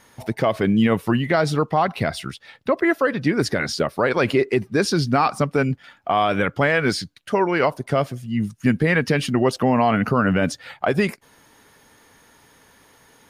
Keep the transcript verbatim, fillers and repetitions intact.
the cuff. And, you know, for you guys that are podcasters, don't be afraid to do this kind of stuff, right? Like it, it this is not something uh, that a plan is totally off the cuff. If you've been paying attention to what's going on in current events, I think